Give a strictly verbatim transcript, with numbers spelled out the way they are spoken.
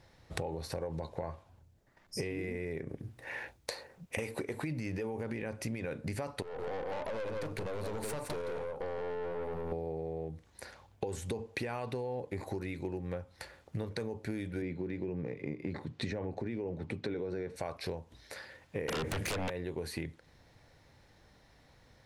poco sta roba qua. Sì. E, e, e quindi devo capire un attimino. Di fatto, allora, intanto la cosa che ho fatto ho, ho sdoppiato il curriculum. Non tengo più i due curriculum, il, diciamo il curriculum con tutte le cose che faccio, eh, perché è meglio così.